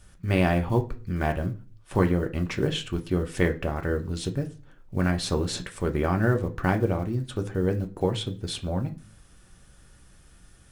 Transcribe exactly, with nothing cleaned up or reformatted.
May I hope, madam, for your interest with your fair daughter Elizabeth, when I solicit for the honor of a private audience with her in the course of this morning?